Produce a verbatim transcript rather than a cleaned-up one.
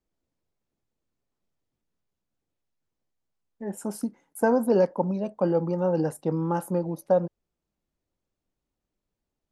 Eso sí, ¿sabes de la comida colombiana de las que más me gustan?